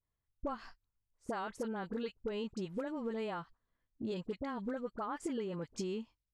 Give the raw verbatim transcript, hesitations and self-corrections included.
வா, சாட்ச நகருக்கு பெயிண்ட் இவ்வளவு விலையா? என்கிட்ட அவ்வளவு காசு இல்லையே மச்சி.